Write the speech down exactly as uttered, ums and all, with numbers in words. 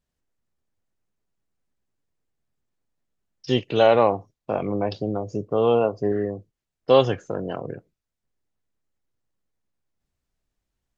Sí, claro, o sea, me imagino, sí, todo así, todo se extraña, obvio.